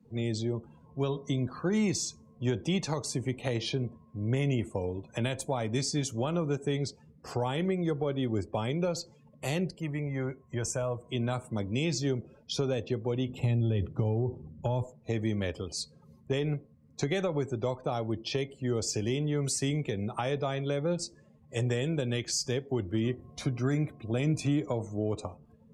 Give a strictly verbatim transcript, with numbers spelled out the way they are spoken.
magnesium will increase your detoxification manyfold. And that's why this is one of the things, priming your body with binders and giving you yourself enough magnesium so that your body can let go of heavy metals. Then together with the doctor, I would check your selenium, zinc and iodine levels. And then the next step would be to drink plenty of water.